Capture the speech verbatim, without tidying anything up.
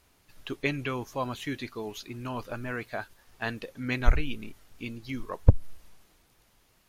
to Endo Pharmaceuticals in North America and Menarini in Europe.